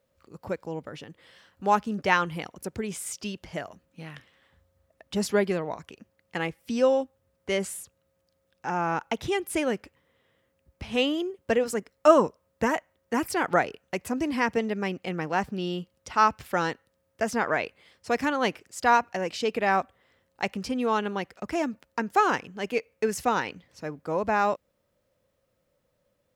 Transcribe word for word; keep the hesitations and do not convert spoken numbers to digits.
a quick little version. I'm walking downhill. It's a pretty steep hill. Yeah. Just regular walking. And I feel this, uh, I can't say like pain, but it was like, oh, that that's not right. Like something happened in my in my left knee, top, front. That's not right. So I kind of like stop. I like shake it out. I continue on. I'm like, okay, I'm I'm fine. Like it, it was fine. So I go about